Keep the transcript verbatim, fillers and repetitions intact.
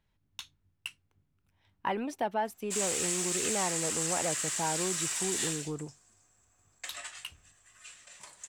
Al-Mustapha Stadium e Nguru ina no ɗum waɗata taroji fu ɗum Nguru.